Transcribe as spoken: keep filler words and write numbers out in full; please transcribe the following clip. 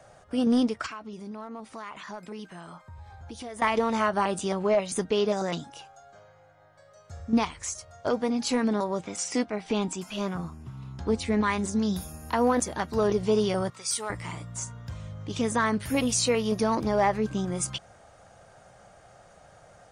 We need to copy the normal FlatHub repo, because I don't have idea where's the beta link. Next, open a terminal with this super fancy panel. Which reminds me, I want to upload a video with the shortcuts, because I'm pretty sure you don't know everything this